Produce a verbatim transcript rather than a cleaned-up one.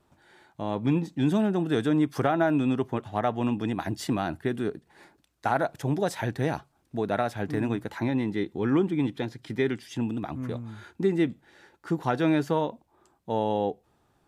어, 문, 윤석열 정부도 여전히 불안한 눈으로 바라보는 분이 많지만 그래도 나라 정부가 잘 돼야 뭐 나라가 잘 되는 음. 거니까 당연히 이제 원론적인 입장에서 기대를 주시는 분도 많고요. 음. 근데 이제 그 과정에서 어